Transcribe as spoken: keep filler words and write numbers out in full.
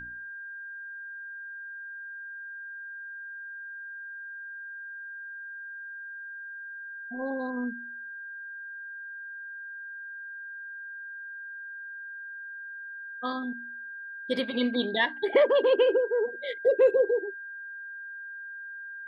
Oh, oh, jadi pengen pindah.